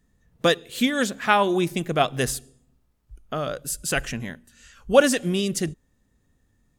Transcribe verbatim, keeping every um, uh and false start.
But here's how we think about this uh, section here. What does it mean to